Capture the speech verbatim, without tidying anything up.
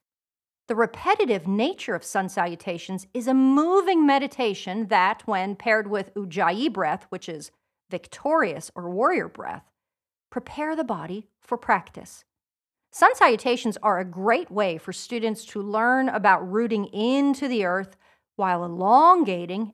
The repetitive nature of sun salutations is a moving meditation that, when paired with Ujjayi breath, which is victorious or warrior breath, prepare the body for practice. Sun salutations are a great way for students to learn about rooting into the earth while elongating